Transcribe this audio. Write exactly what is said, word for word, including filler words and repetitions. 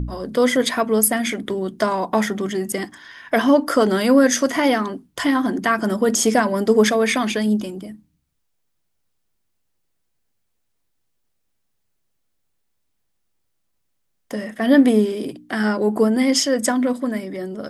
哦，都是差不多三十度到二十度之间，然后可能因为出太阳，太阳很大，可能会体感温度会稍微上升一点点。对，反正比啊、我国内是江浙沪那一边的，